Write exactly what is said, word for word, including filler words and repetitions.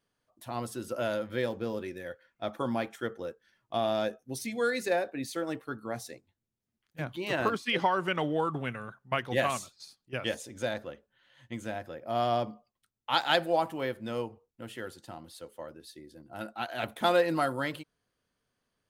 Thomas's uh, availability there uh, per Mike Triplett. Uh, we'll see where he's at, but he's certainly progressing. Yeah, Again, the Percy Harvin Award winner, Michael yes, Thomas. Yes, yes, exactly, exactly. Um, I, I've walked away with no no shares of Thomas so far this season. I, I, I've kind of in my ranking